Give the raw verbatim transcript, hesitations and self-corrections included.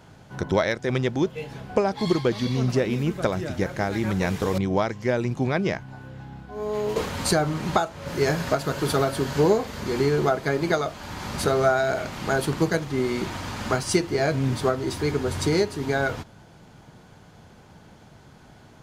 Ketua R T menyebut pelaku berbaju ninja ini telah tiga kali menyantroni warga lingkungannya. Jam empat ya, pas waktu sholat subuh. Jadi warga ini kalau sholat subuh kan di masjid ya, hmm. suami istri ke masjid sehingga